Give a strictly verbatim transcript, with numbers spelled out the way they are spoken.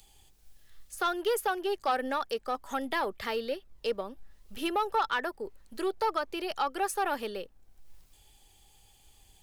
ସଙ୍ଗେ ସଙ୍ଗେ କର୍ଣ୍ଣ ଏକ ଖଣ୍ଡା ଉଠାଇଲେ ଏବଂ ଭୀମଙ୍କ ଆଡ଼କୁ ଦ୍ରୁତ ଗତିରେ ଅଗ୍ରସର ହେଲେ ।